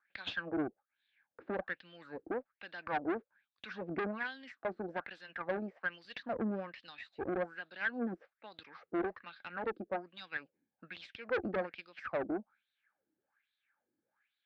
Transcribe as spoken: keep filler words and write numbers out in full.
Passion Group, kwartet muzyków, pedagogów, którzy w genialny sposób zaprezentowali swe muzyczne umiejętności oraz zabrali nas w podróż po rytmach Ameryki Południowej, Bliskiego i Dalekiego Wschodu,